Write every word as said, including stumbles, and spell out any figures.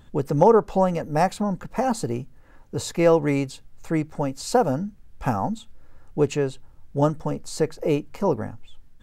With the motor pulling at maximum capacity, the scale reads three point seven pounds, which is one point six eight kilograms.